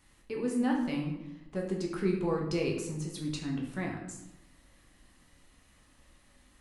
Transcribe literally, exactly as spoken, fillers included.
It was nothing that the decree bore date since his return to France.